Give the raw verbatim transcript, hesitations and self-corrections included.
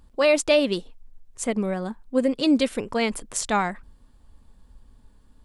"Where's Davy?" said Marilla, with an indifferent glance at the star.